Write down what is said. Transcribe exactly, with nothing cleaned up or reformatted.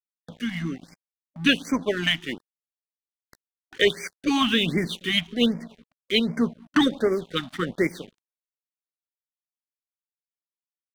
to use this superlative, exposing his statement into total confrontation.